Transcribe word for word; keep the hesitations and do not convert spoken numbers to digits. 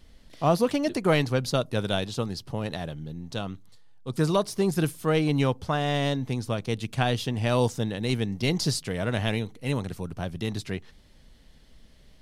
I was looking at the Greens website the other day just on this point, Adam, and um, look, there's lots of things that are free in your plan, things like education, health, and, and even dentistry. I don't know how anyone can afford to pay for dentistry.